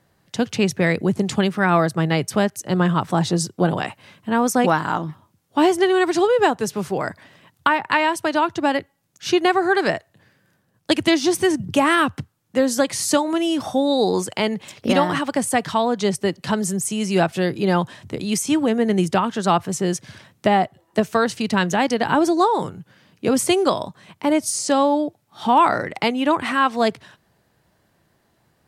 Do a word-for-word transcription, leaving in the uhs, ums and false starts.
took Chaseberry. Within twenty-four hours, my night sweats and my hot flashes went away. And I was like, wow, why hasn't anyone ever told me about this before? I, I asked my doctor about it. She'd never heard of it. Like, there's just this gap. There's like so many holes, and you yeah. don't have like a psychologist that comes and sees you after, you know, you see women in these doctor's offices that the first few times I did it, I was alone. I was single, and it's so hard. And you don't have like